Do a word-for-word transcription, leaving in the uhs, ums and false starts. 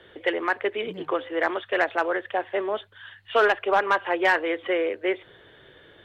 telemarketing y consideramos que las labores que hacemos son las que van más allá de ese, de ese